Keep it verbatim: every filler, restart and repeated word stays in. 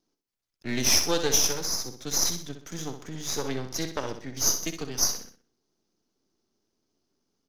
Les choix d'achat sont aussi de plus en plus orientés par la publicité commerciale.